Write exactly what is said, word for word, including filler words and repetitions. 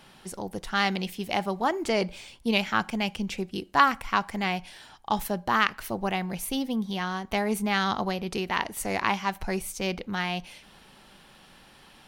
all the time. And if you've ever wondered, you know, how can I contribute back? How can I offer back for what I'm receiving here? There is now a way to do that. So I have posted my